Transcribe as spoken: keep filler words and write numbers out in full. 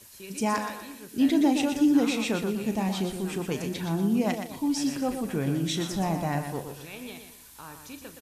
家，您正在收听的是首都医科大学附属北京长医院呼吸科副主任医师崔爱大夫。